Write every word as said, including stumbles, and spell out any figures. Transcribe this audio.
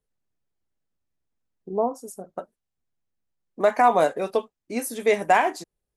Nossa, Senhora. Mas calma, eu tô. Isso de verdade?